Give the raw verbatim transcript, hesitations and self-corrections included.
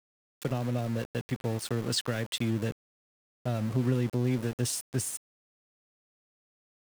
phenomenon that, that people sort of ascribe to you that um, who really believe that this this